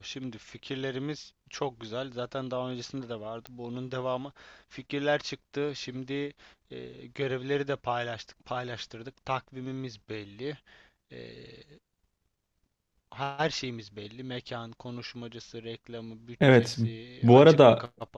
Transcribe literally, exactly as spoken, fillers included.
Şimdi fikirlerimiz çok güzel. Zaten daha öncesinde de vardı. Bunun devamı. Fikirler çıktı. Şimdi e, görevleri de paylaştık, paylaştırdık. Takvimimiz belli. E, Her şeyimiz belli. Mekan, konuşmacısı, reklamı, Evet. bütçesi, Bu hacmi arada kapa.